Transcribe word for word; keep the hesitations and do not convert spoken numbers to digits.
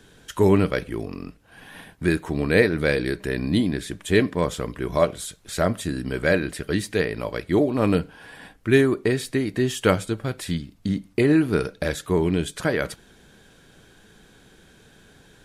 Skåneregionen. Ved kommunalvalget den niende september, som blev holdt samtidig med valget til Rigsdagen og regionerne, blev S D det største parti i elleve af Skånes treogtredive